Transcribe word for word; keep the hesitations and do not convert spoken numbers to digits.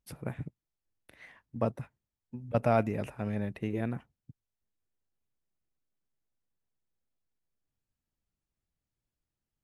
साला, बता बता दिया था मैंने, ठीक है ना।